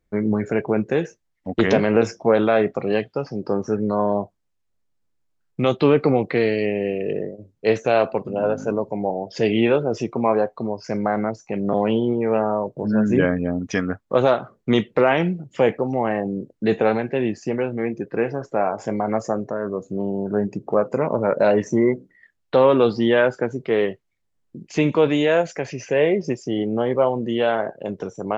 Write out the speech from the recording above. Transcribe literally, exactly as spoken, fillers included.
muy, muy frecuentes Ok, y también la escuela y proyectos, entonces no, no tuve como que esta oportunidad de hacerlo como seguidos, así como había como semanas que no iba o cosas mm, ya, así. ya entiendo. O sea, mi prime fue como en literalmente diciembre de dos mil veintitrés hasta Semana Santa de dos mil veinticuatro. O sea, ahí sí, todos los días, casi que cinco días, casi seis, y si no iba un día entre semana,